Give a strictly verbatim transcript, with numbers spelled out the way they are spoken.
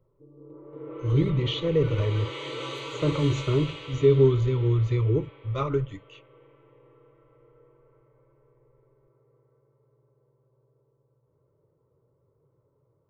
Rue des Chalets Brennes, cinquante-cinq zéro zéro zéro Bar-le-Duc.